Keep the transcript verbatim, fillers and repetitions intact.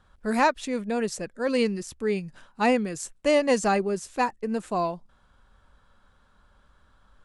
Perhaps you have noticed that early in the spring I am as thin as I was fat in the fall.